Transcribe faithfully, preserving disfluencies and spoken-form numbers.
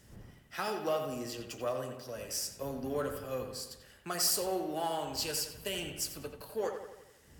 How lovely is your dwelling place, O Lord of hosts! My soul longs, yes, faints for the court